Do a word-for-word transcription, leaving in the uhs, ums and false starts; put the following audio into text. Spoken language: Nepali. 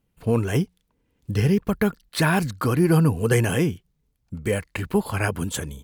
फोनलाई धेरै पटक चार्ज गरिरहनु हुँदैन है। ब्याट्री पो खराब हुन्छ नि।